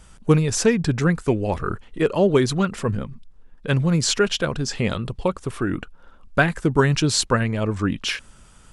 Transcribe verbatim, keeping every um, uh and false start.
When he essayed to drink the water, it always went from him, and when he stretched out his hand to pluck the fruit, back the branches sprang out of reach.